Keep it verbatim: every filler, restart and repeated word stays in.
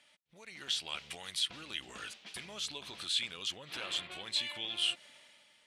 What are your slot points really worth? In most local casinos, one thousand points equals